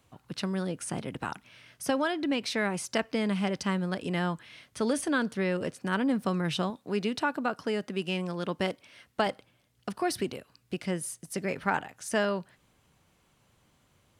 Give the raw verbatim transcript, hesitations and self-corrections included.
which I'm really excited about. So I wanted to make sure I stepped in ahead of time and let you know to listen on through. It's not an infomercial. We do talk about Clio at the beginning a little bit, but of course we do, because it's a great product. So